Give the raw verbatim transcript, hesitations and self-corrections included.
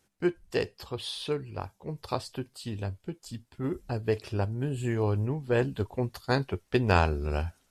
Peut-être cela contraste-t-il un petit peu avec la mesure nouvelle de contrainte pénale.